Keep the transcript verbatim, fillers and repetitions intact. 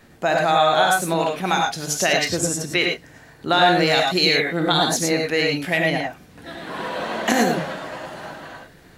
But I'll ask them all to come up to the stage because it's a bit lonely up here. It reminds me of being Premier.